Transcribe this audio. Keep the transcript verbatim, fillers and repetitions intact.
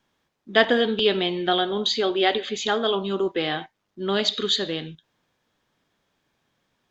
Data d'enviament de l'anunci al Diari Oficial de la Unió Europea: no és procedent.